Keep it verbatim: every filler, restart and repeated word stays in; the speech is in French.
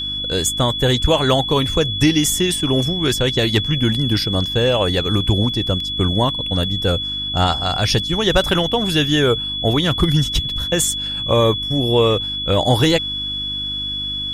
Euh, c'est un territoire, là encore une fois, délaissé selon vous. C'est vrai qu'il y a, il y a plus de lignes de chemin de fer. Il y a, l'autoroute est un petit peu loin quand on habite à, à, à Châtillon. Il y a pas très longtemps, vous aviez euh, envoyé un communiqué de presse euh, pour euh, en réaction.